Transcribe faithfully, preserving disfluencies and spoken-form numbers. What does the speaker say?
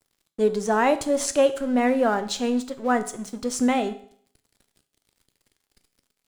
Their desire to escape from Meirion changed at once into dismay.